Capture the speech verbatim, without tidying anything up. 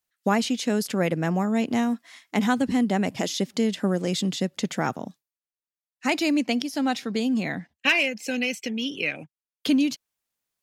why she chose to write a memoir right now, and how the pandemic has shifted her relationship to travel. Hi, Jamie. Thank you so much for being here. Hi, it's so nice to meet you. Can you